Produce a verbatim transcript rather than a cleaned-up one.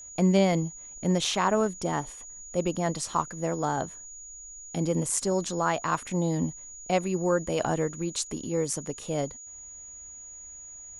And then, in the shadow of death, they began to talk of their love. And in the still July afternoon, every word they uttered reached the ears of the kid.